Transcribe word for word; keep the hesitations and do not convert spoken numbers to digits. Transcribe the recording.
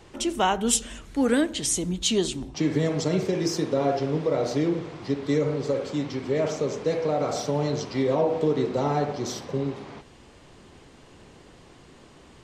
motivados por antissemitismo. Tivemos a infelicidade no Brasil de termos aqui diversas declarações de autoridades com